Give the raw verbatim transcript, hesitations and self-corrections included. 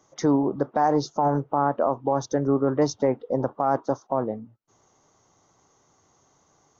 two, the parish formed part of Boston Rural District in the Parts of Holland.